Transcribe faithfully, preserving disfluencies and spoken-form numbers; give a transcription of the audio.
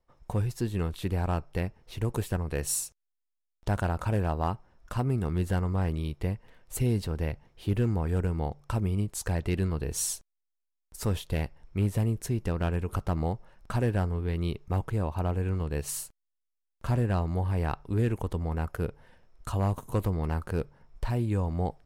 子羊の血で洗って白くしたのです。だから彼らは神の御座の前にいて、聖所で昼も夜も神に仕えているのです。そして御座についておられる方も彼らの上に幕屋を張られるのです。彼らはもはや飢えることもなく、乾くこともなく、太陽も